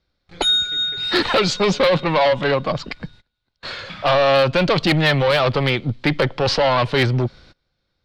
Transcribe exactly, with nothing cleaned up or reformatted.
Už som sa otrval opäť otázky. Uh, tento vtip nie je môj, ale to mi typek poslal na Facebook.